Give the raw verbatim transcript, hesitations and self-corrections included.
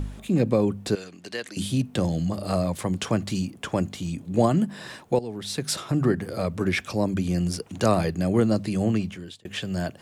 Talking about uh, the deadly heat dome uh, from twenty twenty-one, well over six hundred uh, British Columbians died. Now, we're not the only jurisdiction that